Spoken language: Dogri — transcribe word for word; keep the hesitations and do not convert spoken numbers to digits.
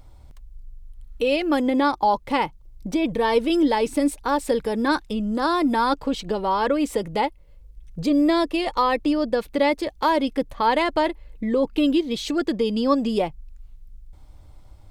एह् मन्नना औखा ऐ जे ड्राइविंग लाइसैंस हासल करना इन्ना नाखुशगवार होई सकदा ऐ जिन्ना के आरटीओ दफतरै च हर इक थाह्रै पर लोकें गी रिश्वत देनी होंदी ऐ।